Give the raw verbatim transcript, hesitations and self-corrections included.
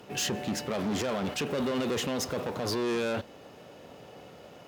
szybkich, sprawnych działań. Przykład Dolnego Śląska pokazuje